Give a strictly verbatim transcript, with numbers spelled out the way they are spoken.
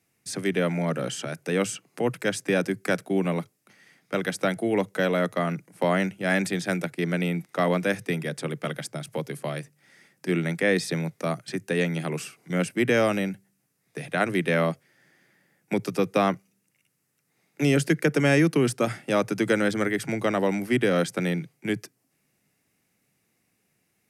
videomuodoissa, että jos podcastia tykkäät kuunnella pelkästään kuulokkeilla, joka on fine, ja ensin sen takia me niin kauan tehtiinkin, että se oli pelkästään Spotify-tyylinen keissi, mutta sitten jengi halusi myös videoa, niin tehdään video. Mutta tota, niin jos tykkäätte meidän jutuista ja olette tykännyt esimerkiksi mun kanavalla mun videoista, niin nyt